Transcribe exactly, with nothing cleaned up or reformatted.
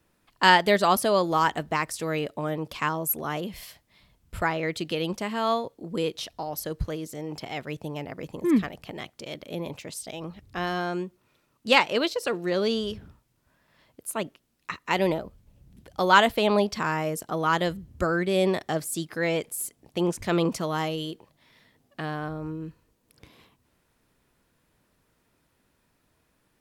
Uh, there's also a lot of backstory on Cal's life prior to getting to Hell, which also plays into everything, and everything's mm. kind of connected and interesting. Um, yeah, it was just a really, it's like, I, I don't know, a lot of family ties, a lot of burden of secrets, things coming to light. Um,